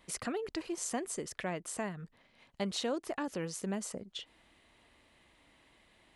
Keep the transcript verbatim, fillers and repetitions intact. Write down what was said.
"He's coming to his senses," cried Sam, and showed the others the message.